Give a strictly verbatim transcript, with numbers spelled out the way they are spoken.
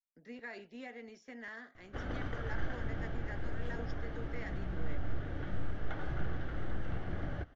Riga hiriaren izena antzinako laku honetatik datorrela uste dute adituek.